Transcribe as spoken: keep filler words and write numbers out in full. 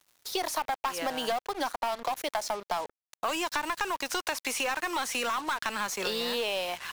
akhir sampai pas yeah. meninggal pun nggak ketahuan COVID, asal lu tahu. Oh iya, karena kan waktu itu tes P C R kan masih lama kan hasilnya. Iya.